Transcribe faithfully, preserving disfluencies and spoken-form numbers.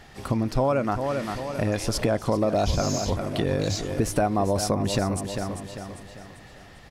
I kommentarerna eh, så ska jag kolla där sen och eh, bestämma vad som känns.